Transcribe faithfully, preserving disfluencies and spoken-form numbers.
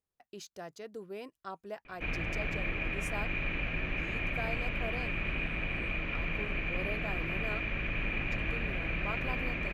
इश्टाचे धुवेन आपल्या आज्जेच्या जल्मदिसाक गीत गायलें खरें, पूण आपूण बरें गायलें ना म्हूण चिंतून रडपाक लागलें तें.